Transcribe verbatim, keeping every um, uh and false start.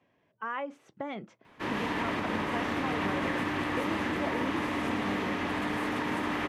I spent to become a professional writer. It was at least